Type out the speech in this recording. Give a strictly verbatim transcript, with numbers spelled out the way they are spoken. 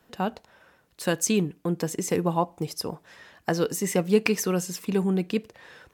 hat, zu erziehen. Und das ist ja überhaupt nicht so. Also es ist ja wirklich so, dass es viele Hunde gibt,